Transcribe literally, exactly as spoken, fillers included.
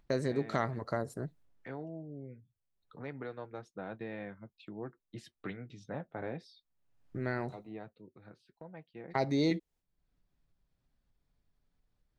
Quer dizer, do carro, no caso, né? É o. Eu lembrei o nome da cidade, é Hot Springs, né? Parece. Não. Radiato. Como é que é? Radiator,